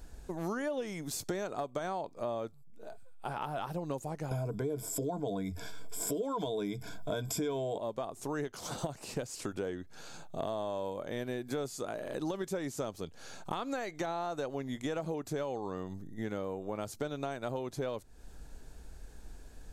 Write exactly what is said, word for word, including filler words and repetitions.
really spent about uh, I, I don't know if I got out of bed formally, formally until about three o'clock yesterday. Uh, and it just, uh, let me tell you something. I'm that guy that when you get a hotel room, you know, when I spend a night in a hotel,